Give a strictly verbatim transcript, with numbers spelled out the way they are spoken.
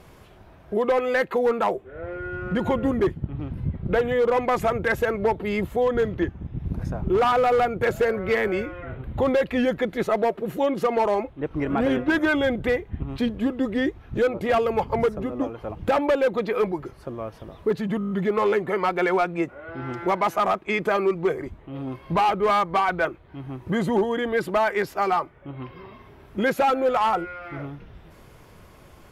wu doon lekk wu ndaw di ko dunde dañuy rombasante seen bopp yi fóonante laalalante seen geen yi ku nekk yëkkati sa bopp fóon sa moroom ñuy bégalante ci juddu gi yonent yàlla Muhammad juddu tàmbalee ko ci ëmb ga ba ci juddu gi noonu lañ koy màggale waa géej wa basarat itaanul bahri baaduwa baadan bi zuhuri misbaa isalaam lisaanul aal